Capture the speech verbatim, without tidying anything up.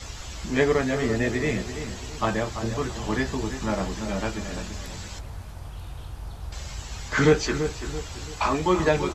왜 그러냐면 얘네들이 아 내가 공부를 덜 해서 그렇구나라고 생각을 하게 돼요. 그렇지. 방법이 잘못